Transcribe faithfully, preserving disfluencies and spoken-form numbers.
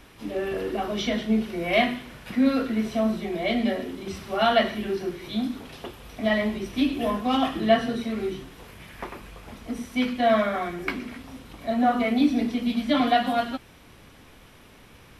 le, la recherche nucléaire que les sciences humaines, l'histoire, la philosophie, la linguistique ou encore la sociologie. C'est un, un organisme qui est divisé en laboratoires